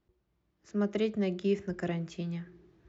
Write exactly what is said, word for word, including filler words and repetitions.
смотреть нагиев на карантине